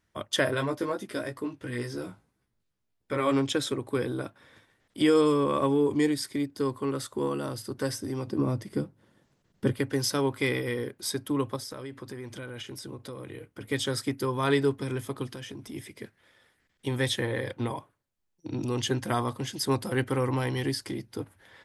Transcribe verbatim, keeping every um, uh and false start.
Ah, cioè, la matematica è compresa, però non c'è solo quella. Io avevo- mi ero iscritto con la scuola a sto test di matematica perché pensavo che se tu lo passavi potevi entrare a scienze motorie, perché c'era scritto valido per le facoltà scientifiche. Invece no, non c'entrava con scienze motorie, però ormai mi ero iscritto.